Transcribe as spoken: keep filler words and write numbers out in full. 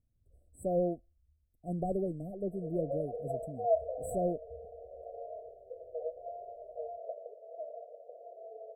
So, and by the way, not looking real great as a team. So,